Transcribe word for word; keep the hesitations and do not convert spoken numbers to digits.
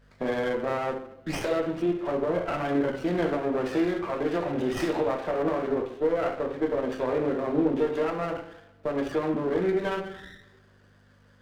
و بیشتر از اینکه پایگاه عملیاتی نظامی باشه کالج آموزشی خب افسران عالی رتبه و اساتید دانشگاه‌های نظامی اونجا جمعن، دانشجویان دوره می‌بینن